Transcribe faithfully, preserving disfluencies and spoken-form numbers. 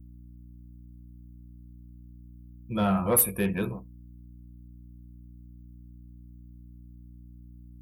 Não, eu acertei mesmo.